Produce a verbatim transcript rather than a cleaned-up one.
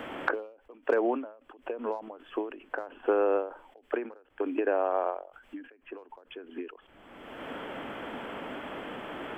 că împreună putem lua măsuri ca să oprim răspândirea infecțiilor cu acest virus.